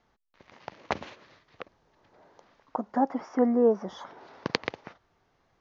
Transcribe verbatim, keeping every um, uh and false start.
куда ты все лезешь